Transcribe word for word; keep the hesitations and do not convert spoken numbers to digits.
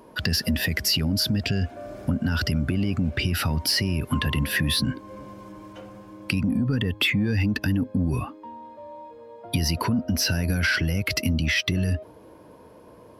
das Infektionsmittel und nach dem billigen P V C unter den Füßen. Gegenüber der Tür hängt eine Uhr. Ihr Sekundenzeiger schlägt in die Stille